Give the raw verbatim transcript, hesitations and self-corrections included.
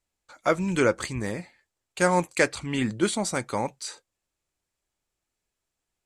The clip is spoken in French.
Avenue de la Prinais, quarante-quatre mille deux cent cinquante